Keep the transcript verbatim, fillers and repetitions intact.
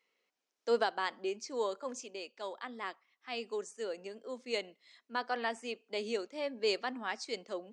Tôi và bạn đến chùa không chỉ để cầu an lạc hay gột rửa những ưu phiền, mà còn là dịp để hiểu thêm về văn hóa truyền thống